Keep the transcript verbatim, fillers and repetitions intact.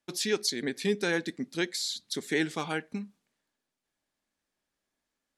provoziert sie mit hinterhältigen Tricks zu Fehlverhalten